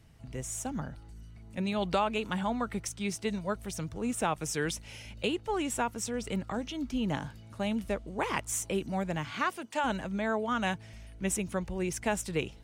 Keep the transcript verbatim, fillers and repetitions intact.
this summer. And the old dog ate my homework excuse didn't work for some police officers. Eight police officers in Argentina claimed that rats ate more than a half a ton of marijuana missing from police custody.